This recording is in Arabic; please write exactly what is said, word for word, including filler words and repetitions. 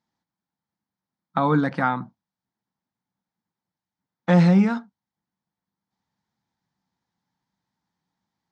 اقول لك يا عم. ايه هي؟